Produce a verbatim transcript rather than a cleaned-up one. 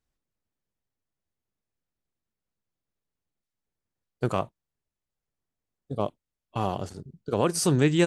なんか、なんか、ああ、そう。なんか割とそのメディ